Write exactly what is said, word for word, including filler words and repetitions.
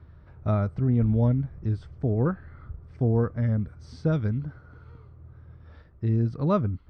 Uh, three and one is four. Four and seven is eleven.